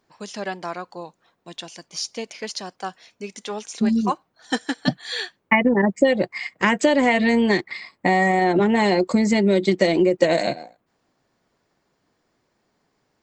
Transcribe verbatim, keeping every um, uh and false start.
хөл хорионд ороогүй мож болоод тийш тэ. Тэгэхээр чи одоо нэгдэж уулзлах байх уу? Харин азар азар харин манай Queensland мужид ингээд